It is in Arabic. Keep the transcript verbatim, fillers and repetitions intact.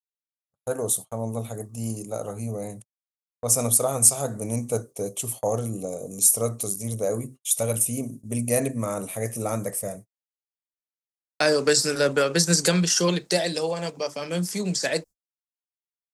حلو، سبحان الله الحاجات دي لا رهيبة يعني. بس انا بصراحة انصحك بان انت ت- تشوف حوار ال- الاستيراد التصدير ده قوي، تشتغل فيه بالجانب مع الحاجات اللي عندك فعلا. ايوه، بزنس بزنس جنب الشغل بتاعي اللي هو انا ببقى فاهمان فيه ومساعدني